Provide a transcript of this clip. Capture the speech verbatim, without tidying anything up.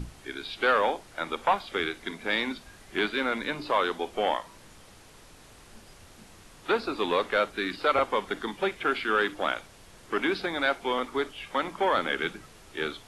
It is sterile, and the phosphate it contains is in an insoluble form. This is a look at the setup of the complete tertiary plant, producing an effluent which, when chlorinated, is